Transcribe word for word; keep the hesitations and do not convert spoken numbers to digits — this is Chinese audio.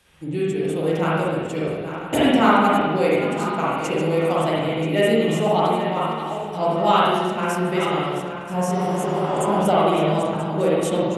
你就觉得说，哎，他根本就他他不会就是把权威放在眼里，但是你说好听的话，好的话就是他是非常，他是他是创造力，然后他会受。